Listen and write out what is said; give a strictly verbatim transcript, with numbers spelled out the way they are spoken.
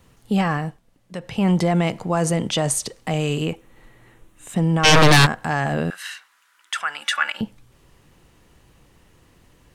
Yeah, the pandemic wasn't just a phenomena of twenty twenty.